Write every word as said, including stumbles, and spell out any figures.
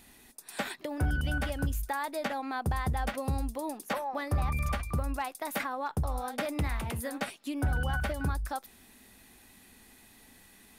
Don't even get me started on my bada boom booms. One left, one right, that's how I organize them. You know I fill my cup.